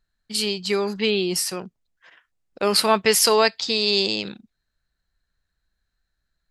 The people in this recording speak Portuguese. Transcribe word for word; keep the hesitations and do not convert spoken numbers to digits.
de, de ouvir isso. Eu sou uma pessoa que